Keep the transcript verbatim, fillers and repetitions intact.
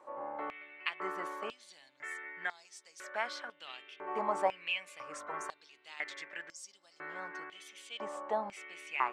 Há dezesseis anos, nós da Special Dog temos a imensa responsabilidade de produzir o alimento desses seres tão especiais.